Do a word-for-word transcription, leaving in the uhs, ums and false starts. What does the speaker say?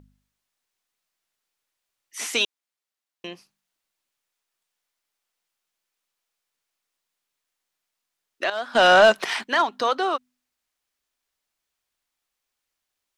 Sim. Aham. Não, todo